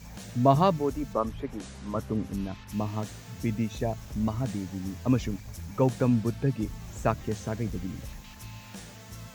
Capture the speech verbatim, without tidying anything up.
ꯃꯍꯥꯕꯣꯙꯤ ꯕꯝꯁꯥꯒꯤ ꯃꯇꯨꯡ ꯏꯟꯅ ꯃꯍꯥꯛ ꯕꯤꯗꯤꯁꯥ ꯃꯍꯥꯗꯦꯕꯤꯅꯤ ꯑꯃꯁꯨꯡ ꯒꯧꯇꯝ ꯕꯨꯗꯙꯒꯤ ꯁꯥꯀ꯭ꯌ ꯁꯥꯒꯩꯗꯒꯤꯅꯤ꯫